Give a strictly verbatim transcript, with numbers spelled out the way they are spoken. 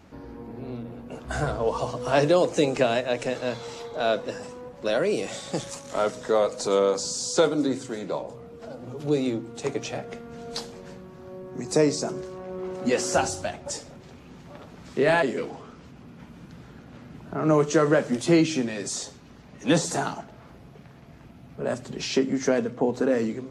Well, I don't think I, I can... Uh, uh, Larry? I've got uh, seventy-three dollars. Uh, will you take a check? Let me tell you something. You're suspect. Yeah, you. I don't know what your reputation is in this town, but after the shit you tried to pull today, you can